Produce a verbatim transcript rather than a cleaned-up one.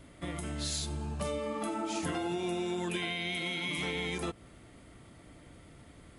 Surely